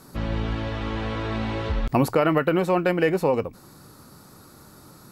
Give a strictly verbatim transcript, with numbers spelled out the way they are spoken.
നമസ്കാരം, വെട്ട news on ടൈമിലേക്ക് സ്വാഗതം.